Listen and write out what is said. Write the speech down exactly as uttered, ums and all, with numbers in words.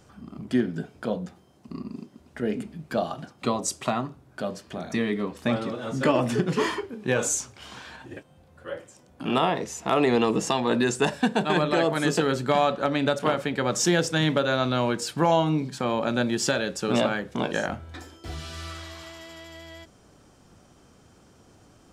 Gud, God. Drake, God. God's plan. God's plan. There you go. Thank Final you. Answer. God. Yes. Yeah. Correct. Nice. I don't even know the song, but just that. No, but like when you say it's God, I mean that's why I think about Sia's name, but then I know it's wrong. So and then you said it, so it's yeah, like nice. Yeah.